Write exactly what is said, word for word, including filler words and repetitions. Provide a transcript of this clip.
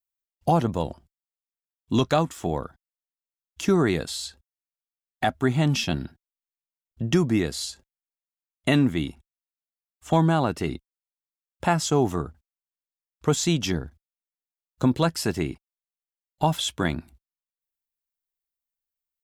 audible, look out for, curious, apprehension, dubious, envy, formality, pass over, procedure, complexity, offspring.